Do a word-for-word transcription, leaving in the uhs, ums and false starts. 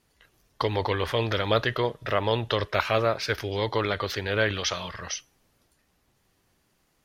Como colofón dramático, Ramón Tortajada se fugó con la cocinera y los ahorros.